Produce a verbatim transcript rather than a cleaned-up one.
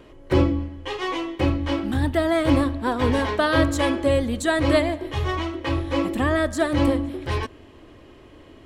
Maddalena ha una faccia intelligente e tra la gente